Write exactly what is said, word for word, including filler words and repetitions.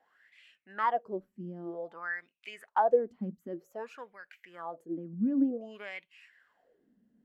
medical field or